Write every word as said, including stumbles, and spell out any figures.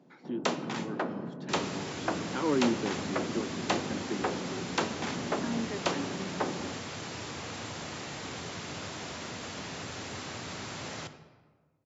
do the power of technology. How are you, Betsy? I'm good, thank you.